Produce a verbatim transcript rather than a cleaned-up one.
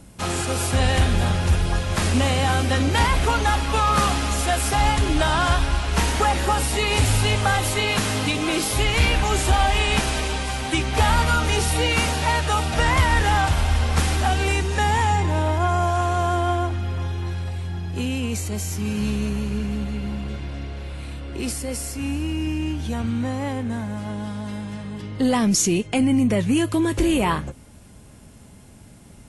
Sa sena, neande neko na po sa sena. Kwe hoshi shimashi, ti mishi musoi, ti kano mishi edo pera, kalimera. Είσαι εσύ, είσαι εσύ για μένα. Λάμψη ενενήντα δύο κόμμα τρία.